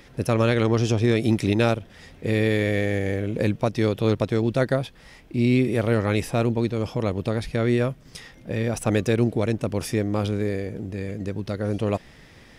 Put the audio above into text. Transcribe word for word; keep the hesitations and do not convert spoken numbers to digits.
De tal manera que lo que hemos hecho ha sido inclinar eh, el, el patio, todo el patio de butacas y reorganizar un poquito mejor las butacas que había, eh, hasta meter un cuarenta por cien más de, de, de butacas dentro de la...